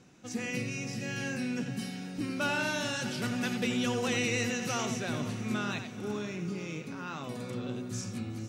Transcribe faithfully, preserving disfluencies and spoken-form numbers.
But remember your way is also my way out.